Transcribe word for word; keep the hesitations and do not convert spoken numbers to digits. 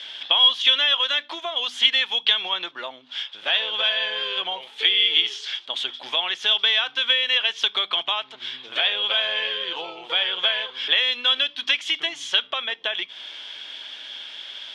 Pensionnaire d'un couvent aussi dévot qu'un moine blanc. Vers, vers, mon fils. Dans ce couvent, les sœurs béates vénéraient ce coq en pâte. Vers, vers, oh, vers, vers. Les nonnes tout excitées se pâmaient à l'école.